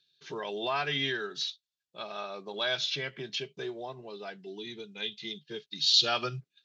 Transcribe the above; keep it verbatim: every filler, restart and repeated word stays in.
for a lot of years. Uh, the last championship they won was, I believe, in nineteen fifty-seven.